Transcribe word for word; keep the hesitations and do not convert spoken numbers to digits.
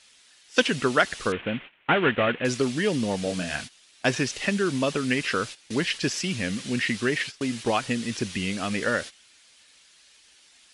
Such a direct person I regard as the real normal man, as his tender mother nature wished to see him when she graciously brought him into being on the earth.